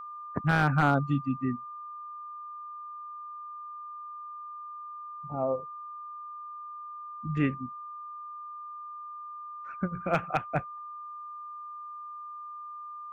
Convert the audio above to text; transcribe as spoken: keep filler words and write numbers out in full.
हाँ हाँ जी जी जी। हाँ जी जी।